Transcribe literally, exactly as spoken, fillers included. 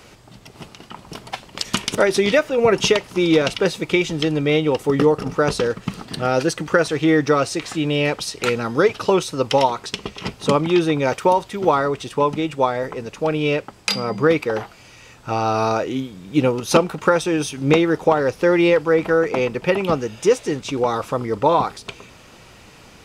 Alright, so you definitely want to check the uh, specifications in the manual for your compressor. Uh, this compressor here draws sixteen amps, and I'm right close to the box. So I'm using a twelve two wire, which is twelve gauge wire, in the twenty amp uh, breaker. Uh, you know, some compressors may require a thirty amp breaker, and depending on the distance you are from your box,